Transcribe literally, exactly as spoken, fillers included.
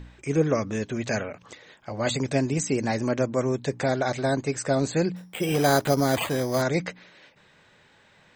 ኢሉሎ በትዊተር ዋሽንግተን ዲሲ ናይ ዝመደበሩ ትካል አትላንቲክስ ካውንስል ክኢላ ቶማስ ዋሪክ